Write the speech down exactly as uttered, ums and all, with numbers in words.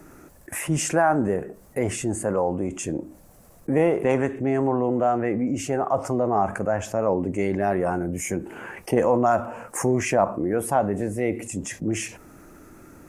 fişlendi eşcinsel olduğu için. Ve devlet memurluğundan ve bir iş yerine atılan arkadaşlar oldu, geyler yani düşün. Ki onlar fuhuş yapmıyor, sadece zevk için çıkmış.